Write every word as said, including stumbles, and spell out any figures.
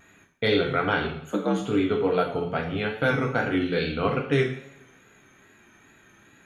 El ramal fue construido por la Compañía Ferrocarril del Norte.